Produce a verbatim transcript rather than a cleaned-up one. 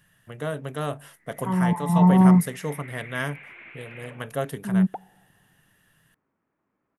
มันก็มันก็แต่คนอ๋ไทยก็เข้าไปอทำ sexual content นะเนี่ยมันก็ถึงขนาด